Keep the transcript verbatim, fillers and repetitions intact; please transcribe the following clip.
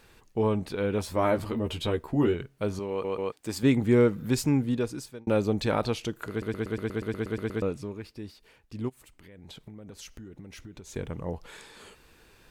Und äh, das war einfach immer total cool. Also deswegen, wir wissen, wie das ist, wenn da so ein Theaterstück so richtig die Luft brennt und man das spürt. Man spürt das ja dann auch.